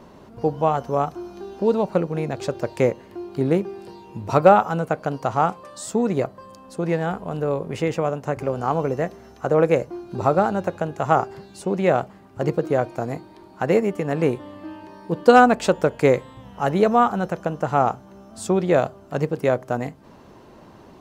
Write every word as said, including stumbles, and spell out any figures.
ಪುಬ್ಬ ಅಥವಾ ಪೂರ್ವ ಫಲ್ಗುಣಿ ನಕ್ಷತ್ರಕ್ಕೆ ಇಲ್ಲಿ ಭಗ ಅನ್ನತಕ್ಕಂತಹ ಸೂರ್ಯ ಸೂರ್ಯನ ಒಂದು ವಿಶೇಷವಾದಂತಹ ಕೆಲವು ನಾಮಗಳಿದೆ. ಅದರೊಳಗೆ ಭಗ ಅನ್ನತಕ್ಕಂತಹ ಸೂರ್ಯ ಅಧಿಪತಿಯಾಗ್ತಾನೆ. ಅದೇ ರೀತಿಯಲ್ಲಿ ಉತ್ತರ ನಕ್ಷತ್ರಕ್ಕೆ ಅದಿಯಮ ಅನ್ನತಕ್ಕಂತಹ ಸೂರ್ಯ ಅಧಿಪತಿಯಾಗ್ತಾನೆ.